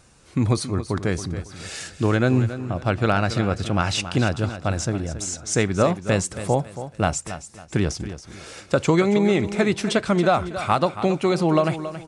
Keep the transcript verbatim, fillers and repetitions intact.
모습을 볼 때였습니다. 노래는 발표를 안 하시는 것 같아서 좀 아쉽긴 하죠. 바네사 윌리엄스, Save the Best for Last 들이었습니다. 자, 조경민님, 테디 출첵합니다. 가덕동 쪽에서 올라오는